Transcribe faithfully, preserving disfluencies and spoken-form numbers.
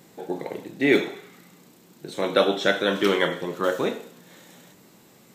what we're going to do. Just want to double check that I'm doing everything correctly.